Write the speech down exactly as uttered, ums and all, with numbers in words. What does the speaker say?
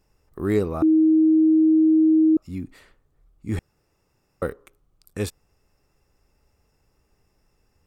realize you you have to work. It's